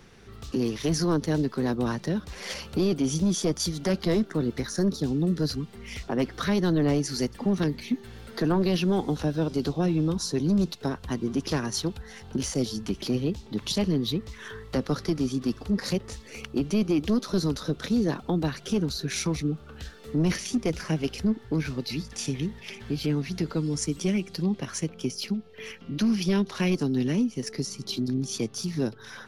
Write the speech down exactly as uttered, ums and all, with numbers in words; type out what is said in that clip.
les réseaux internes de collaborateurs et des initiatives d'accueil pour les personnes qui en ont besoin. Avec Pride on the Lies, vous êtes convaincus que l'engagement en faveur des droits humains ne se limite pas à des déclarations. Il s'agit d'éclairer, de challenger, d'apporter des idées concrètes et d'aider d'autres entreprises à embarquer dans ce changement. Merci d'être avec nous aujourd'hui, Thierry, et j'ai envie de commencer directement par cette question. D'où vient Pride on the Lies ? Est-ce que c'est une initiative